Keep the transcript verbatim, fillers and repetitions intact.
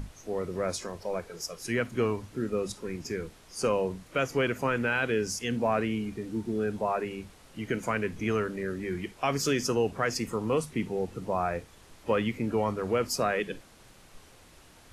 for the restaurants, all that kind of stuff. So you have to go through those clean too. So best way to find that is InBody. You can Google InBody. You can find a dealer near you. you. Obviously, it's a little pricey for most people to buy, but you can go on their website